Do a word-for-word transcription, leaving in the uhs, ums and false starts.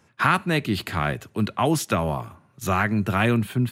Hartnäckigkeit und Ausdauer sagen dreiundfünfzig